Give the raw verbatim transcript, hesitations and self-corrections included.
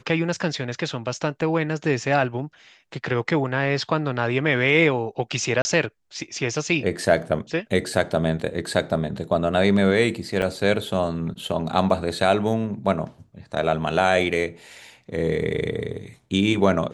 que hay unas canciones que son bastante buenas de ese álbum, que creo que una es Cuando nadie me ve o, o Quisiera ser, si, si es así, Exacta- ¿sí? exactamente, exactamente. Cuando nadie me ve y quisiera hacer son, son ambas de ese álbum. Bueno, está El alma al aire. Eh, y bueno,